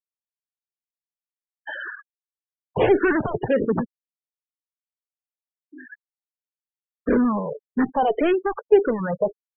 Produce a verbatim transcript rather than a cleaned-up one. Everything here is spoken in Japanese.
でも、だから転職していくのめちゃく